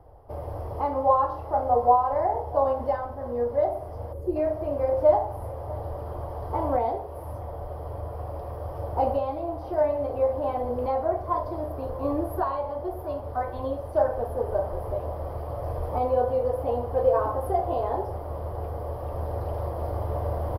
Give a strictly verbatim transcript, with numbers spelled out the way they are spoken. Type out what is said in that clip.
and wash from the water, going down from your wrist to your fingertips, and rinse. Again, ensuring that your hand never touches the inside of the sink or any surfaces of the sink. And you'll do the same for the opposite hand.